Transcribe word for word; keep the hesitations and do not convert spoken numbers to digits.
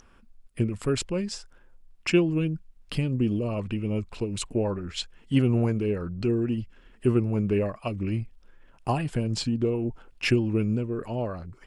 In the first place, children can be loved even at close quarters, even when they are dirty, even when they are ugly. I fancy, though, children never are ugly.